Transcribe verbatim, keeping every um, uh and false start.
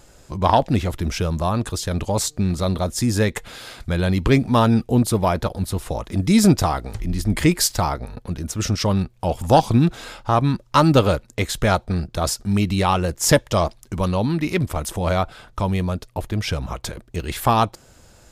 überhaupt nicht auf dem Schirm waren. Christian Drosten, Sandra Ziesek, Melanie Brinkmann und so weiter und so fort. In diesen Tagen, in diesen Kriegstagen und inzwischen schon auch Wochen haben andere Experten das mediale Zepter übernommen, die ebenfalls vorher kaum jemand auf dem Schirm hatte. Erich Fahrt,